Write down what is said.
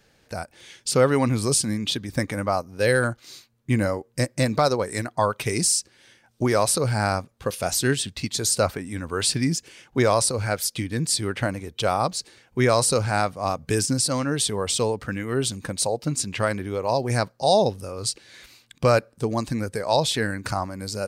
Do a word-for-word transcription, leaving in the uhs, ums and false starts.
that. So everyone who's listening should be thinking about their, you know, and, and by the way, in our case, we also have professors who teach us stuff at universities. We also have students who are trying to get jobs. We also have uh, business owners who are solopreneurs and consultants and trying to do it all. We have all of those. But the one thing that they all share in common is that